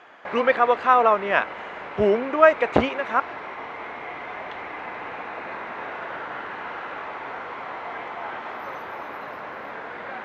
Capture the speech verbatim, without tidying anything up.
รู้ไหมครับว่าข้าวเราเนี่ยหุงด้วยกะทินะครับ